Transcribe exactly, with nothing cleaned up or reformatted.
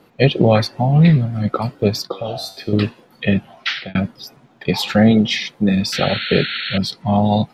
It was only when I got this close to it that the strangeness of it was all